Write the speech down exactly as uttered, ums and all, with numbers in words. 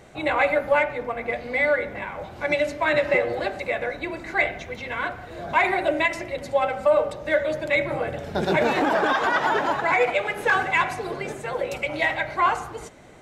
You know, I hear black people want to get married now. I mean, it's fine if they live together. You would cringe, would you not? I hear the Mexicans want to vote. There goes the neighborhood. I mean, right? It would sound absolutely silly. And yet across the